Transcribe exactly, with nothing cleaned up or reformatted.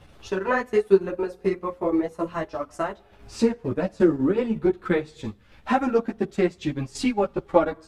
Should an I test with litmus paper for methyl hydroxide? Seppo, that's a really good question. Have a look at the test tube and see what the product